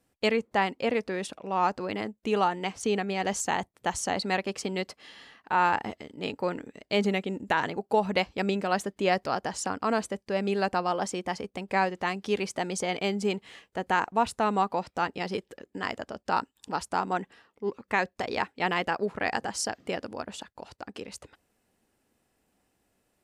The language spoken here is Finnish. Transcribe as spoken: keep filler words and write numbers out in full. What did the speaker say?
erittäin erityislaatuinen tilanne siinä mielessä, että tässä esimerkiksi nyt ää, niin kuin ensinnäkin tämä niin kuin kohde ja minkälaista tietoa tässä on anastettu ja millä tavalla sitä sitten käytetään kiristämiseen ensin tätä vastaamoa kohtaan ja sitten näitä tota, vastaamon käyttäjiä ja näitä uhreja tässä tietovuodossa kohtaan kiristämään.